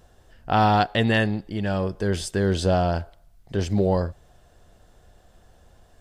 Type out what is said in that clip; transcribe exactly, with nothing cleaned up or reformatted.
Uh, and then, you know, there's, there's, uh, there's more.